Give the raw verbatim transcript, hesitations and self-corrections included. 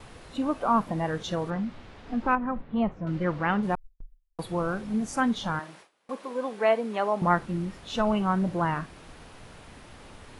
She looked often at her children, and thought how handsome their rounded up were in the sunshine, with the little red and yellow markings showing on the black.